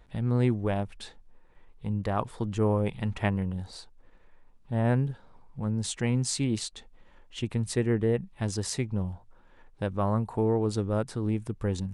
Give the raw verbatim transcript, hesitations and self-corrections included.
Emily wept in doubtful joy and tenderness, and, when the strain ceased, she considered it as a signal that Valancourt was about to leave the prison.